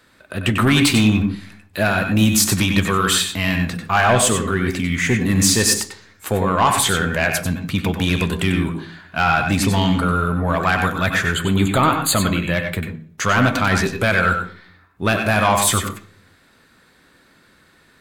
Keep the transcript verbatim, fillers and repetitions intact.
a degree team uh, needs to be diverse, and I also agree with you. You shouldn't insist for officer advancement people be able to do uh, these longer, more elaborate lectures. When you've got somebody that could dramatize it better, let that officer